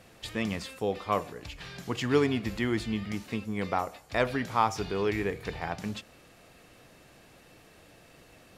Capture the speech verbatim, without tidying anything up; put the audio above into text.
thing as full coverage. What you really need to do is you need to be thinking about every possibility that could happen to you.